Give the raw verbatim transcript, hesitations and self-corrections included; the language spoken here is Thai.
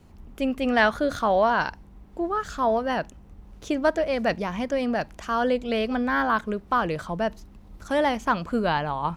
จริงๆแล้วคือเขาอะกูว่าเขาแบบคิดว่าตัวเองแบบอยากให้ตัวเองแบบเท้าเล็กๆมันน่ารักหรือเปล่าหรือเขาแบบเขาเรียกอะไรสั่งเผื่อหรอ